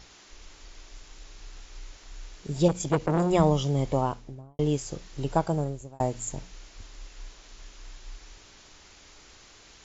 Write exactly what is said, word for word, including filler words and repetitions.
Я тебе поменял уже на эту а, на Алису. Или как она называется?